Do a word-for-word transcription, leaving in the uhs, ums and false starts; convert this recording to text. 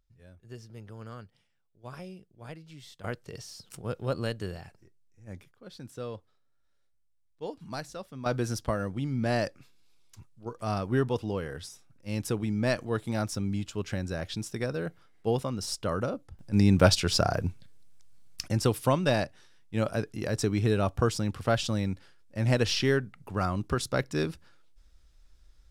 Yeah. This has been going on. Why why did you start this? What what led to that? Yeah, good question. So both myself and my business partner, we met, uh, we were both lawyers. And so we met working on some mutual transactions together, both on the startup and the investor side. And so from that, you know, I, I'd say we hit it off personally and professionally, and, and had a shared ground perspective